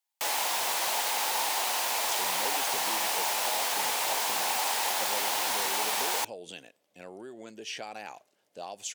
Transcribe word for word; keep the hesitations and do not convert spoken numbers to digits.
noticed a vehicle parked in the parking lot of a library with bullet holes in it, and a rear window shot out. The officer